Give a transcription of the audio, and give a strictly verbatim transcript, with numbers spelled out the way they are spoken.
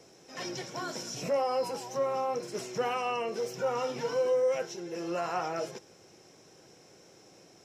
Strong, so strong, so strong, so strong, you're actually alive.